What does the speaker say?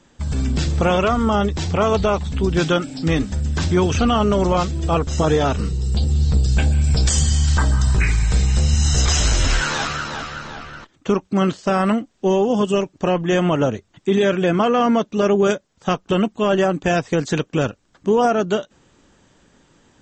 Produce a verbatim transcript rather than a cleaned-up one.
Programmany Praga'daki studiýadan men Ýogşan Annurwan alyp barýaryn. Türkmenistanyň owa hozurk problemalary, ilerleme alamatlary we saklanyp galýan päsgelçilikler. Bu arada